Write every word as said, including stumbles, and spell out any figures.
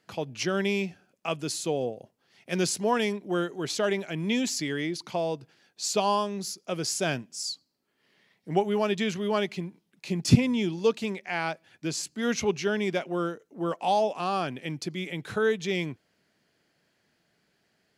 called Journey of the Soul. And this morning, we're, we're starting a new series called Songs of Ascents. And what we want to do is we want to con- continue looking at the spiritual journey that we're, we're all on, and to be encouraging